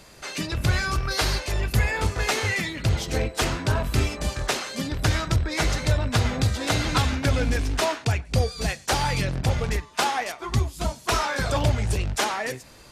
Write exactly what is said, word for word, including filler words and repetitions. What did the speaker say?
Can you feel me? Can you feel me? Straight to my feet. When you feel the beat, you gotta move G. I'm feeling this funk like four flat tires, pumping it higher. The roof's on fire. The homies ain't tired.